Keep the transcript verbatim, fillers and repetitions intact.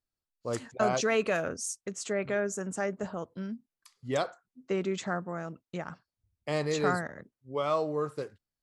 Like that. Oh, Drago's. It's Drago's inside the Hilton. Yep. They do charbroiled. Yeah. And it Char- is well worth it